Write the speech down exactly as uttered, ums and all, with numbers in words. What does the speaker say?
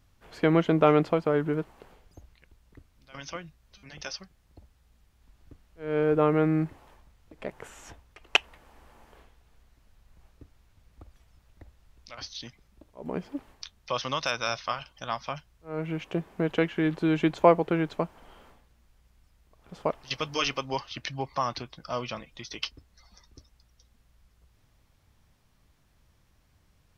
Parce que moi j'ai une Diamond Sword, ça va aller plus vite. Okay. Diamond Sword? Tu veux venir avec ta sword? Euh, Diamond... Cax. Ah, c'est-tu? Ah bon, ça? Passe-moi donc ta affaire, quelle enfer. Ah, j'ai jeté. Mais check, j'ai du, du fer pour toi, j'ai du fer. J'ai pas de bois, j'ai pas de bois. J'ai plus de bois pas en tout. Ah oui, j'en ai, des sticks.